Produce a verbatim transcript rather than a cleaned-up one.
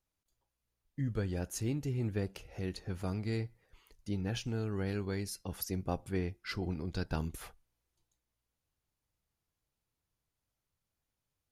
Über Jahrzehnte hinweg hält Hwange die National Railways of Zimbabwe schon unter Dampf.